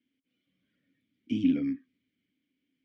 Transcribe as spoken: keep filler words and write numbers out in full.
Elam.